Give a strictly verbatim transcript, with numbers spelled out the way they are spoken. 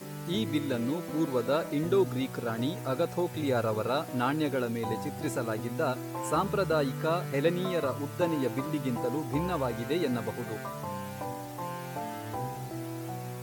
ಈ ಬಿಲ್ಲನ್ನು ಪೂರ್ವದ ಇಂಡೋ-ಗ್ರೀಕ್ ರಾಣಿ ಅಗಥೋಕ್ಲಿಯಾರವರ ನಾಣ್ಯಗಳ ಮೇಲೆ ಚಿತ್ರಿಸಲಾಗಿದ್ದ ಸಾಂಪ್ರದಾಯಿಕ ಹೆಲೆನೀಯರ ಉದ್ದನೆಯ ಬಿಲ್ಲಿಗಿಂತಲೂ ಭಿನ್ನವಾಗಿದೆ ಎನ್ನಬಹುದು.